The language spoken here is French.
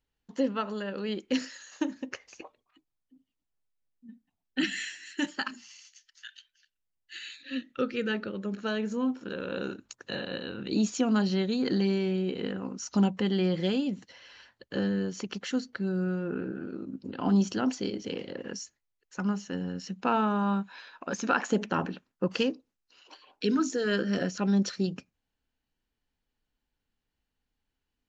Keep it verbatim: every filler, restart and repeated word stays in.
Te parle, oui. Ok, d'accord. Donc, par exemple, euh, euh, ici en Algérie, les, euh, ce qu'on appelle les raves, euh, c'est quelque chose que, en islam, c'est, c'est, ça, m'a- c'est c'est pas, c'est pas acceptable. Ok? Et moi, ça, ça m'intrigue.